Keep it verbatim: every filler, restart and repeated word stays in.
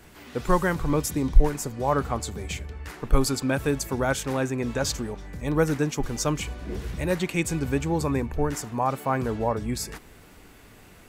The program promotes the importance of water conservation, proposes methods for rationalizing industrial and residential consumption, and educates individuals on the importance of modifying their water usage.